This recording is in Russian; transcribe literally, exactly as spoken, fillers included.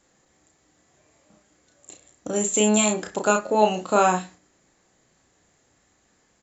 лысый нянька по какому ка